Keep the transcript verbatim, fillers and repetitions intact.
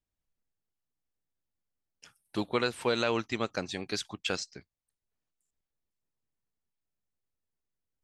¿Tú cuál fue la última canción que escuchaste?